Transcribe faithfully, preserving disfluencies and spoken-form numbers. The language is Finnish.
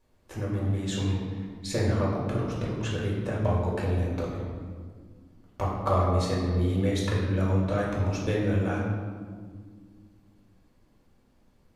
Vietnamin viisumi, sen hakuperusteluksi riittää Bangkokin lento. Pakkaamisen viimeistelyllä on taipumus venyällä.